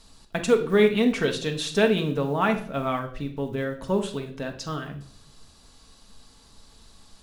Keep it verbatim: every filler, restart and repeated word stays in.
I took great interest in studying the life of our people there closely at that time.